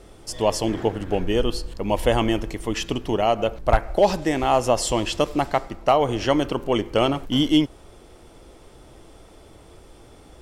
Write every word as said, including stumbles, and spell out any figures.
A situação do Corpo de Bombeiros é uma ferramenta que foi estruturada para coordenar as ações tanto na capital, região metropolitana e em